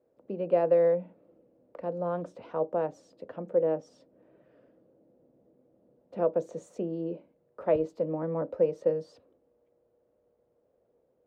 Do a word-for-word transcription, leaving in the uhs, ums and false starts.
be together. God longs to help us, to comfort us, to help us to see Christ in more and more places.